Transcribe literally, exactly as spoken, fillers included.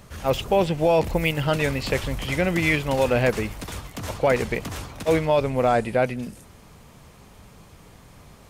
Now Spores of War come in handy on this section because you're going to be using a lot of heavy. Or quite a bit. Probably more than what I did. I didn't